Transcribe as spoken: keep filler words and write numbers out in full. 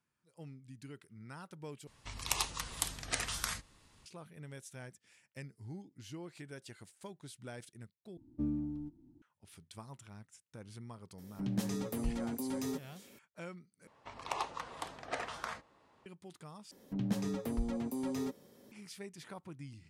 om die druk na te bootsen slag in een wedstrijd. En hoe zorg je dat je gefocust blijft in een kol of verdwaald raakt tijdens een marathon? Nou, dat is gratis. Ja. Um, een podcast. Wetenschapper die